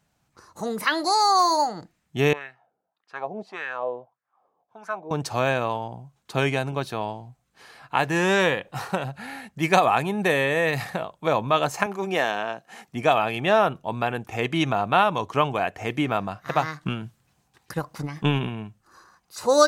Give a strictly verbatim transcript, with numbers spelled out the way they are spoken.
홍상궁! 예, 제가 홍씨예요. 홍상궁은 저예요. 저 얘기하는 거죠. 아들, 네가 왕인데 왜 엄마가 상궁이야? 네가 왕이면 엄마는 데뷔마마 뭐 그런 거야. 데뷔마마. 해봐. 아, 음. 그렇구나. 음, 음. 소